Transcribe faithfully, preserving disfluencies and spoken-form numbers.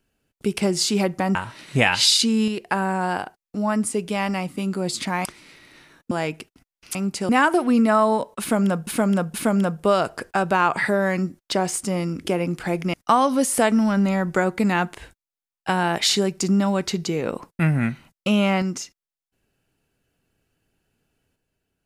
because she had been, yeah. She, uh, once again, I think was trying, like, to, now that we know from the, from the, from the book about her and Justin getting pregnant, all of a sudden when they were broken up, uh, she like didn't know what to do. Mm-hmm. And